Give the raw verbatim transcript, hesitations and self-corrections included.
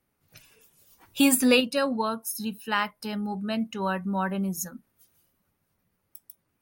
His later works reflect a movement toward modernism.